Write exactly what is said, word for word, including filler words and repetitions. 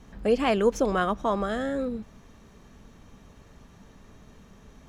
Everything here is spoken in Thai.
เฮ้ยถ่ายรูปส่งมาก็พอมั้ง